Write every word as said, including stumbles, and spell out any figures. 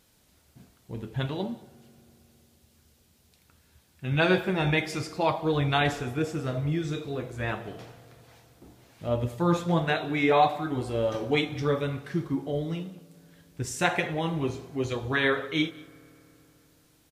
with the pendulum. And another thing that makes this clock really nice is this is a musical example. Uh, the first one that we offered was a weight-driven cuckoo only. The second one was, was a rare eight